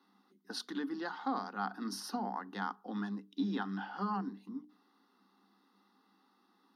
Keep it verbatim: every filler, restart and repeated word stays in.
Jag skulle vilja höra en saga om en enhörning.